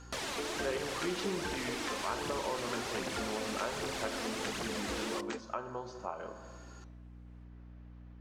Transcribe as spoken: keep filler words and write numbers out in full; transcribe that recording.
The increasing use of animal ornamentation was an anti-technical evolution of its animal style.